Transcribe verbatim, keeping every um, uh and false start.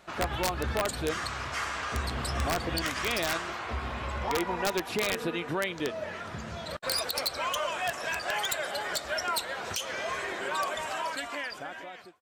Comes along to Clarkson. Markkanen again. Gave him another chance and he drained it. Big hands.